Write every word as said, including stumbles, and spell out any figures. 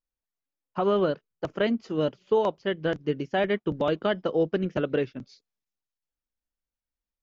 However, the French were so upset that they decided to boycott the opening celebrations.